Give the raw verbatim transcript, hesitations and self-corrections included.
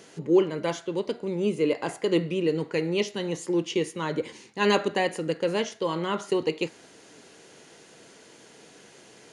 Больно, да, что его так унизили, оскорбили. Ну, конечно, не в случае с Надей. Она пытается доказать, что она все-таки